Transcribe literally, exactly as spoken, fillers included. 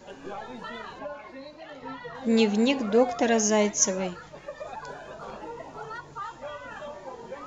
дневник доктора зайцевой